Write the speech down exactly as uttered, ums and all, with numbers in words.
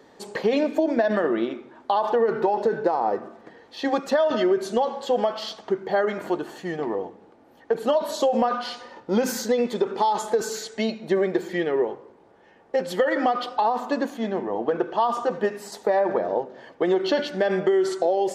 painful memory after her daughter died, she would tell you it's not so much preparing for the funeral. It's not so much listening to the pastor speak during the funeral. It's very much after the funeral, when the pastor bids farewell, when your church members all